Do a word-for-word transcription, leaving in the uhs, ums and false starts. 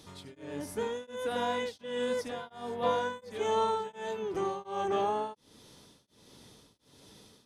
却死在十架挽救人堕落。